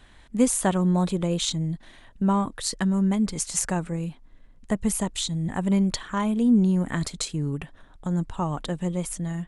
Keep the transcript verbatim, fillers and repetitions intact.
This subtle modulation marked a momentous discovery, the perception of an entirely new attitude on the part of her listener.